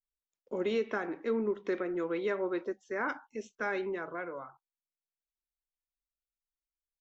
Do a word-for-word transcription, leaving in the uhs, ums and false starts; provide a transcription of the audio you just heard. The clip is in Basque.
Horietan ehun urte baino gehiago betetzea ez da hain arraroa.